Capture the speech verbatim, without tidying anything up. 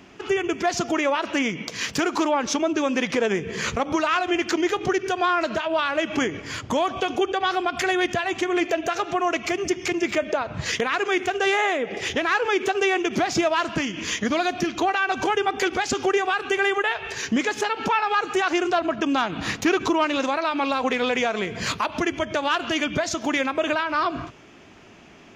என்று பேசக்கூடிய வார்த்தையை திருக்குர்ஆன் சுமந்து வந்திருக்கிறது. ரப்புல் ஆலமீனுக்கு மிக பிடித்தமான தாவா அழைப்பு. கோட்ட கூட்டமாக மக்களை வைத்து அழைக்கவில்லை, தன் தகப்பனோடு கெஞ்சி கெஞ்சி கேட்டார், என் அருமை தந்தையே, என் அருமை தந்தை என்று பேசிய வார்த்தை இந்த உலகத்தில் கோடான கோடி மக்கள் பேசக்கூடிய வார்த்தைகளை விட மிக சிறப்பான வார்த்தையாக இருந்தால் மட்டும்தான் திருக்குர்ஆனில் அது வரலாம். அல்லாஹ்வுடைய நல்லடியார்களே, அப்படிப்பட்ட வார்த்தைகள் பேசக்கூடிய நபர்களா நாம்?